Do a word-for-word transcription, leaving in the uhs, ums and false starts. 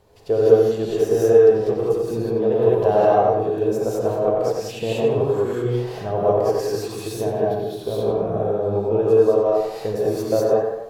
chtěl říct, že by se tyto procesy měly oddávat, že se naopak spíše nedochodují, naopak se zkusí nějakým způsobem mobilizovat ten svůj statek